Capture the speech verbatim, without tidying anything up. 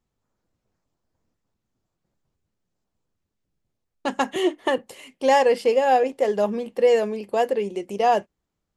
Claro, llegaba, viste, al dos mil tres, dos mil cuatro y le tiraba